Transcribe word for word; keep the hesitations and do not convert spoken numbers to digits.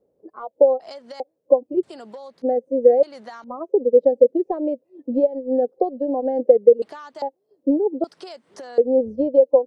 apo edhe konfliktin në botë mes Izraelit dhe Hamasit, duke qenë se ky samit vjen në këto dy momente delikate, nuk do të ketë një zgjidhje